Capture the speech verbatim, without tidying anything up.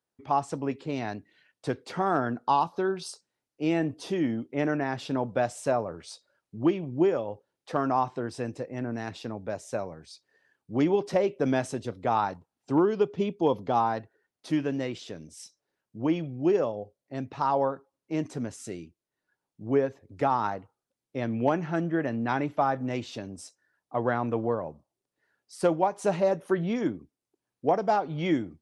possibly can to turn authors into international bestsellers. We will turn authors into international bestsellers. We will take the message of God through the people of God to the nations. We will empower intimacy with God in one hundred ninety-five nations around the world. So what's ahead for you? What about you?